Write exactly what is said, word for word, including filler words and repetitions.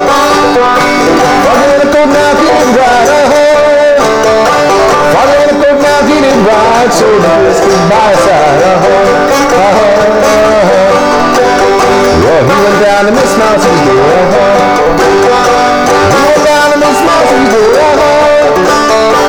Fucking con nothing but a hole. Fucking con nothing right, so just goodbye side a hole, a hole, a hole. Well, he went down to Miss Mouse's door, a hole. He went down to Miss Mouse's door, a hole.